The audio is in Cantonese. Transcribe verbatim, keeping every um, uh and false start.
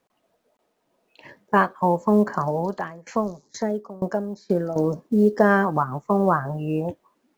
八號風球好大風，西貢金樹路依家橫風橫雨